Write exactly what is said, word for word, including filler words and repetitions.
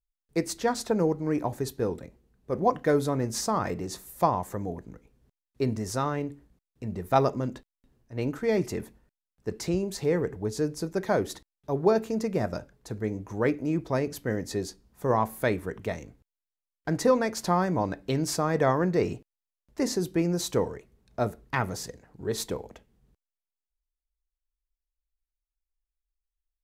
It's just an ordinary office building, but what goes on inside is far from ordinary. In design, in development, and in creative, the teams here at Wizards of the Coast are working together to bring great new play experiences for our favourite game. Until next time on Inside R and D, this has been the story of Avacyn Restored.